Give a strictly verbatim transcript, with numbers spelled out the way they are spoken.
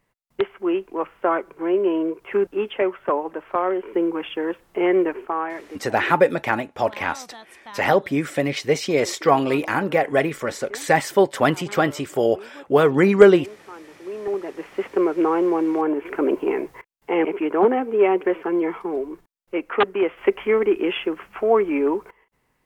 This week, we'll start bringing to each household the fire extinguishers and the fire... To the Habit Mechanic podcast, oh, to help you finish this year strongly and get ready for a successful twenty twenty-four, we're re-released. We know that the system of nine one one is coming in, and if you don't have the address on your home, it could be a security issue for you.